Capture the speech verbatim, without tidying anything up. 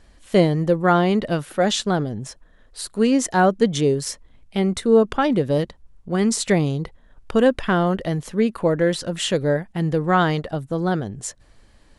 Thin the rind of fresh lemons, squeeze out the juice, and to a pint of it, when strained, put a pound and three quarters of sugar and the rind of the lemons.